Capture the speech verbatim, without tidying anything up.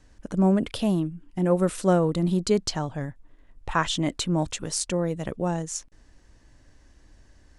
But the moment came and overflowed, and he did tell her, passionate, tumultuous story that it was.